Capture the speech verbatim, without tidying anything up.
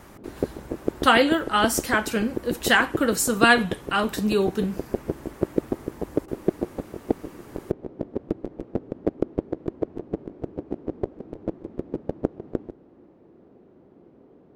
Tyler asks Catherine if Jack could have survived out in the open.